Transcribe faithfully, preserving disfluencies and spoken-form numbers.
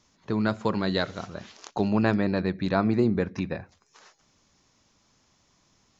Té una forma allargada, com una mena de piràmide invertida.